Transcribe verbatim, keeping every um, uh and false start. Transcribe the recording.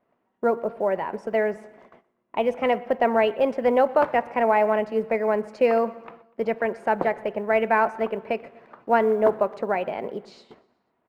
wrote before them. So there's, I just kind of put them right into the notebook. That's kind of why I wanted to use bigger ones too. The different subjects they can write about, so they can pick one notebook to write in each